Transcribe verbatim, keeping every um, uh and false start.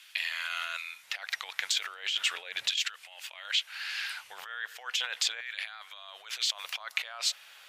and tactical considerations related to strip mall fires. We're very fortunate today to have uh, with us on the podcast